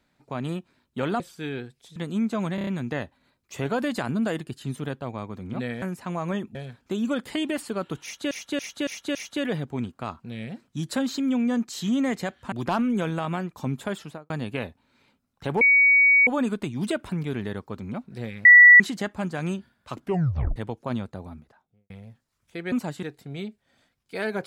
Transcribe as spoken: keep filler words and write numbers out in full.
관이 연락스 취재는 인정을 했는데 죄가 되지 않는다 이렇게 진술했다고 하거든요. 네. 한 상황을. 네. 근데 이걸 케이비에스가 또 취재 취재 취재 취재 취재를 해보니까 네. 이천십육 년 지인의 재판 무담 열람한 검찰 수사관에게 대법원이 그때 유죄 판결을 내렸거든요. 네. 당시 재판장이 박병 대법관이었다고 합니다. 네. 케이비에스 사실의 팀이 깨알같이